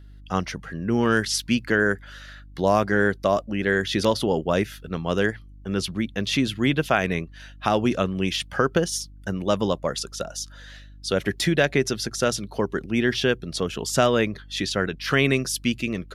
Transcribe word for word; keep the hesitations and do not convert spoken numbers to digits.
entrepreneur, speaker, blogger, thought leader. She's also a wife and a mother, and is re- and she's redefining how we unleash purpose and level up our success. So after two decades of success in corporate leadership and social selling, she started training, speaking, and